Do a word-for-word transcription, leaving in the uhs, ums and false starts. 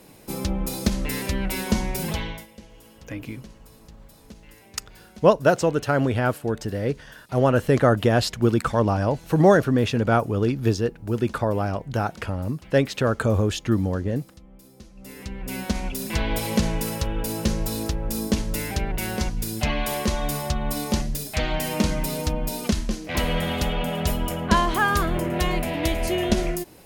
Thank you. Well, that's all the time we have for today. I want to thank our guest, Willie Carlisle. For more information about Willie, visit willie carlisle dot com. Thanks to our co-host, Drew Morgan.